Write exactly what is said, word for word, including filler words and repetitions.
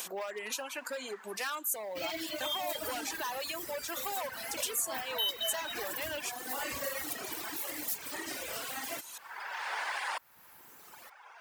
国人生是可以不这样走的。然后我是来了英国之后，就之前有在国内的时候。